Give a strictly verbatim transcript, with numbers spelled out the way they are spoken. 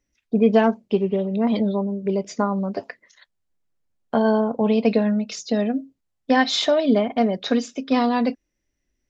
Gideceğiz gibi görünüyor. Henüz onun biletini almadık. Ee, Orayı da görmek istiyorum. Ya şöyle, evet turistik yerlerde